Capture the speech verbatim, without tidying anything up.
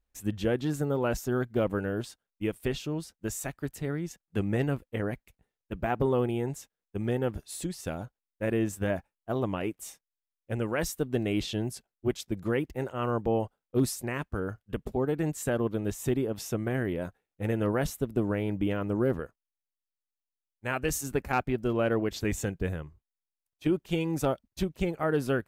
The judges and the lesser governors, the officials, the secretaries, the men of Erech, the Babylonians, the men of Susa, that is the Elamites, and the rest of the nations which the great and honorable Osnapper deported and settled in the city of Samaria and in the rest of the reign beyond the river. Now this is the copy of the letter which they sent to him. To kings, to King Artaxerxes,